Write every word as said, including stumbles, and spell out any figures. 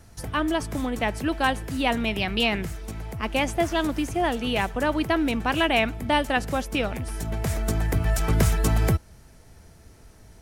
amb les comunitats locals i el medi ambient. Aquesta és la notícia del dia, però avui també en parlarem d'altres qüestions.